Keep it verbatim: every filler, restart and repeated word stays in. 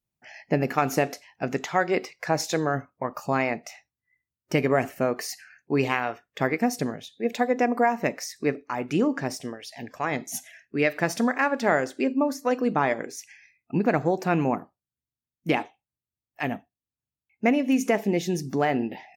than the concept of the target customer or client. Take a breath, folks. We have target customers. We have target demographics. We have ideal customers and clients. We have customer avatars. We have most likely buyers. And we've got a whole ton more. Yeah, I know. Many of these definitions blend